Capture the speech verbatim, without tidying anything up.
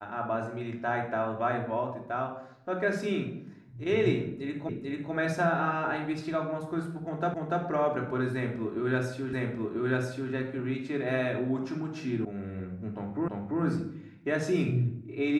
a base militar e tal, vai e volta e tal. Só que assim, ele, ele, ele começa a, a investigar algumas coisas por conta, conta própria. Por exemplo, eu já assisti, exemplo, eu já assisti o Jack Reacher, é O Último Tiro, com, com Tom Cruise, Tom Cruise, e assim, ele,